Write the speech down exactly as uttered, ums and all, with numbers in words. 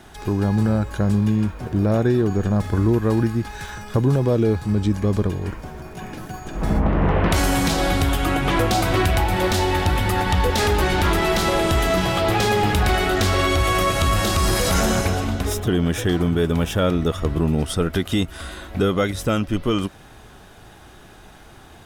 پروګرامونه قانوني لارې او درنا پر لور راوړي دي. خبرونه باله مجید بابر اور ستړي مشیرون به د مشال د خبرونو سرټکی. د پاکستان پیپلز